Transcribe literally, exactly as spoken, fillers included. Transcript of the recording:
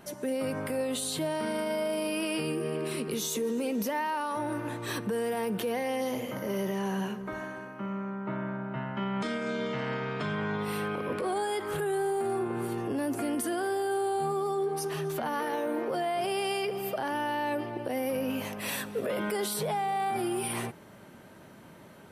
Ricochet, you shoot me down, but I get up. Bulletproof, nothing to lose. Fire away, fire away. Ricochet.